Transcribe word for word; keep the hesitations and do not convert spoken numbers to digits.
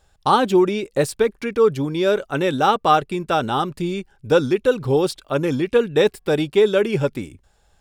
આ જોડી Espectrito junior અને લા પાર્કિતા નામથી ધ લિટલ ઘોસ્ટ અને લિટલ ડેથ તરીકે લડી હતી.